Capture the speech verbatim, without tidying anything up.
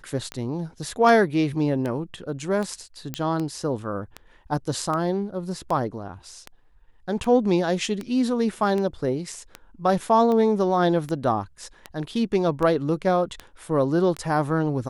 Breakfasting, the squire gave me a note addressed to John Silver at the sign of the Spyglass, and told me I should easily find the place by following the line of the docks and keeping a bright lookout for a little tavern with